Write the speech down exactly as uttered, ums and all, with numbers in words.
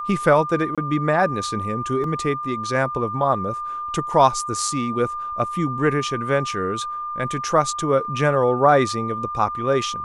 He felt that it would be madness in him to imitate the example of Monmouth, to cross the sea with a few British adventurers, and to trust to a general rising of the population.